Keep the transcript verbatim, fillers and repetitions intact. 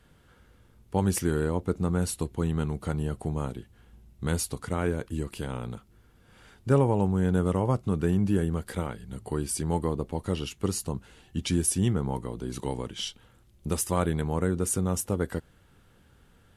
Pomislio je opet na mesto po imenu Kanjakumari, mesto kraja i okeana. Delovalo mu je neverovatno da Indija ima kraj na koji si mogao da pokažeš prstom i čije si ime mogao da izgovoriš, da stvari ne moraju da se nastave kako